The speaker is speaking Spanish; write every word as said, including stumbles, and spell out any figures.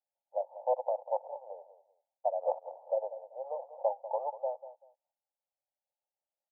Las formas posibles para los cristales de hielo son columnas